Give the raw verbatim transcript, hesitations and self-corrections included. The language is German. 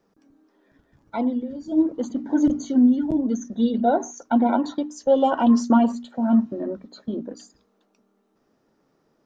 Eine Lösung ist die Positionierung des Gebers an der Antriebswelle eines meist vorhandenen Getriebes.